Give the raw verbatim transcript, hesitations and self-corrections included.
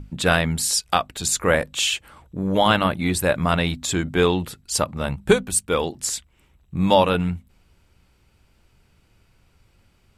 James up to scratch, why not use that money to build something purpose-built, modern,